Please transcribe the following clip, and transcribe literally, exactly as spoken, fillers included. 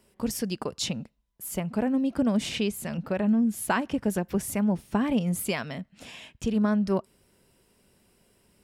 corso di coaching. Se ancora non mi conosci, se ancora non sai che cosa possiamo fare insieme, ti rimando